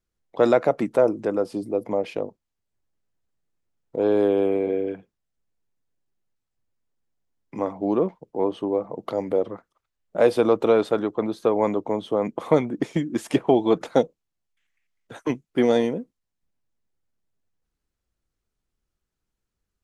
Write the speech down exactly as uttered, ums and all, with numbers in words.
¿Cuál es la capital de las Islas Marshall? Eh, ¿Majuro o Suba o Canberra? Ah, ese el otra vez salió cuando estaba jugando con Swan. Es que Bogotá, ¿te imaginas?